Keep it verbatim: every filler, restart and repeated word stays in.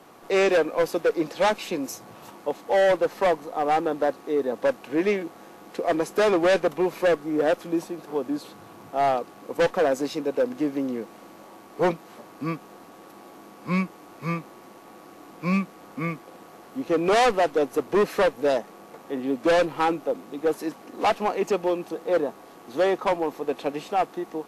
area and also the interactions of all the frogs around in that area. But really, to understand where the bullfrog, you have to listen to this uh, vocalization that I'm giving you. Hum, hum, hum, hum, hum, hum. You can know that there's a bullfrog there, and you go and hunt them, because it's a lot more eatable into the area. It's very common for the traditional people